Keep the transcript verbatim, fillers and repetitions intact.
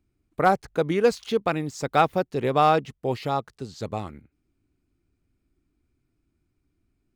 پرٛٮ۪تھ قٔبیلس چھِ پنٕنۍ ثقافت، رٮ۪واج، پۄشاک تہٕ زبان۔